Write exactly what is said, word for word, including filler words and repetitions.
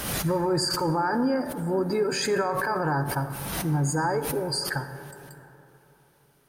V vojskovanje vodijo široka vrata, nazaj ozka.